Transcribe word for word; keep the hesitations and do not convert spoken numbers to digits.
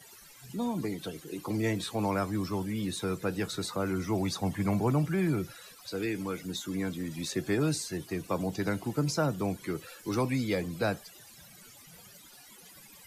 Non, mais combien ils seront dans la rue aujourd'hui, ça veut pas dire que ce sera le jour où ils seront plus nombreux non plus. Vous savez, moi je me souviens du, du C P E, c'était pas monté d'un coup comme ça. Donc euh, aujourd'hui il y a une date